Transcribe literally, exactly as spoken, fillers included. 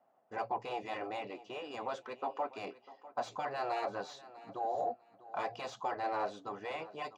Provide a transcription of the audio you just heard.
Já coloquei em vermelho aqui e eu vou explicar o porquê. As coordenadas do U, aqui as coordenadas do V e aqui